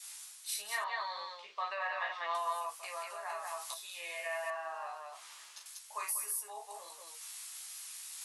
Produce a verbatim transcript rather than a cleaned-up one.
Tinha um que quando eu era mais nova eu adorava, que era Koisubo Kun.